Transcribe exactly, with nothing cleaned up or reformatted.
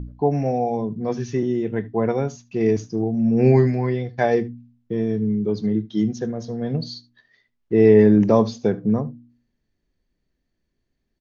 como, no sé si recuerdas que estuvo muy, muy en hype en dos mil quince más o menos, el dubstep, ¿no?